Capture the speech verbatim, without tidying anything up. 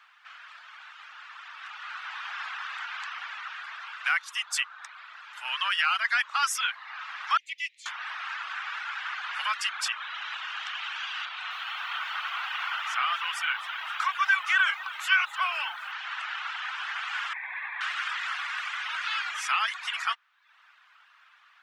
ラキティッチ、この柔らかいパス。マンジキッチ、コバチッチ。さあどうする。ここで受ける。シュート。さあ一気にカウンター。